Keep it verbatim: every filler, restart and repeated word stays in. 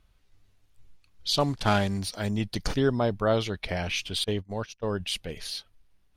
Sometimes I need to clear my browser cache to save more storage space.